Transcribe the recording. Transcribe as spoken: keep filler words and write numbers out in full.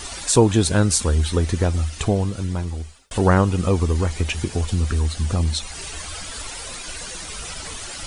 Soldiers and slaves lay together, torn and mangled, around and over the wreckage of the automobiles and guns.